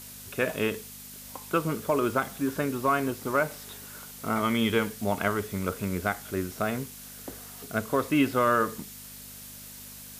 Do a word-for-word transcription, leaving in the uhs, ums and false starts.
kit. It doesn't follow exactly the same design as the rest. Um, I mean, you don't want everything looking exactly the same. And of course these are